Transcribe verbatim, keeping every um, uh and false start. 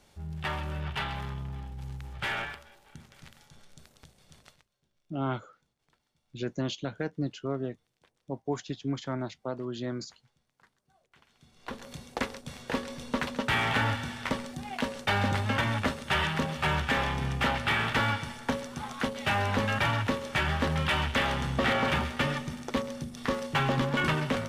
Ach, że ten szlachetny człowiek opuścić musiał nasz padł ziemski.